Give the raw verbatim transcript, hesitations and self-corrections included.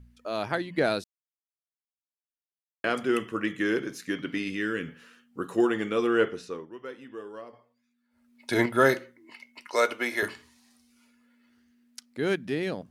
Uh, how are you guys? I'm doing pretty good. It's good to be here and recording another episode. What about you, bro, Rob? Doing great. Glad to be here. Good deal.